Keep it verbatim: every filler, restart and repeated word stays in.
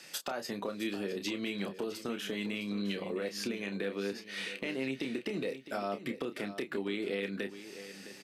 starts and continues with your gymming, your personal training, your wrestling endeavors, and anything. The thing that uh, people can take away and that